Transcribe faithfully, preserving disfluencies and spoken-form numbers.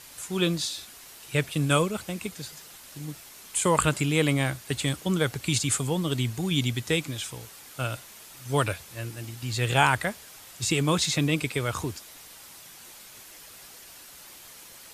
Gevoelens, die heb je nodig, denk ik. Dus je moet zorgen dat die leerlingen, dat je onderwerpen kiest die verwonderen, die boeien, die betekenisvol uh, worden. En, en die, die ze raken. Dus die emoties zijn denk ik heel erg goed.